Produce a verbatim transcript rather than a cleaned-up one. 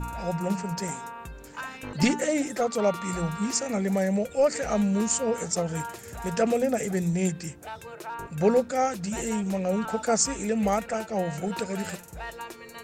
go Bloemfontein D A e tla tswela pele go buisana le maemo ohle a mmuso go etsa gore letamo lena e be nnete boloka D A Mangaung Caucus e le matla ka go vouta ka dikgetho